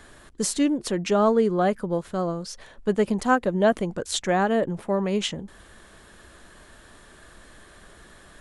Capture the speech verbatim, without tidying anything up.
The students are jolly, likable fellows, but they can talk of nothing but strata and formation.